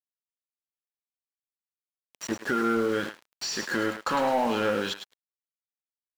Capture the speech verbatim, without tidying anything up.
c'est que, c'est que quand euh,